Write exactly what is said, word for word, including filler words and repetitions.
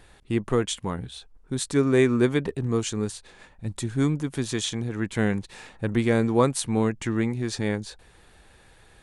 He approached Marius, who still lay livid and motionless, and to whom the physician had returned, and began once more to wring his hands.